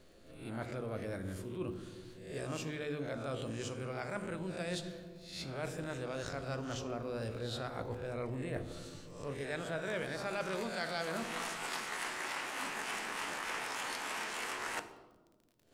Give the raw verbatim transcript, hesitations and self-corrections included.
y más claro va a quedar en el futuro. Y además hubiera ido encantado Tommy eso, pero la gran pregunta es si Bárcenas le va a dejar dar una sola rueda de prensa a Cospedal algún día, porque ya no se atreven, esa es la pregunta clave, ¿no?